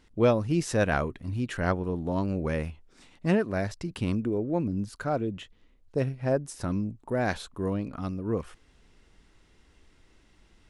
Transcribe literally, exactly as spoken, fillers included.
Well, he set out, and he travelled a long way, and at last he came to a woman's cottage that had some grass growing on the roof.